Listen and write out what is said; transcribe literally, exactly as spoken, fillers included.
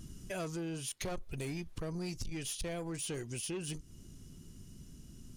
Others company, Prometheus Tower Services,